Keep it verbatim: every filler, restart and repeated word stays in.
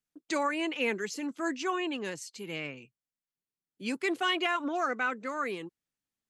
Dorian Anderson for joining us today. You can find out more about Dorian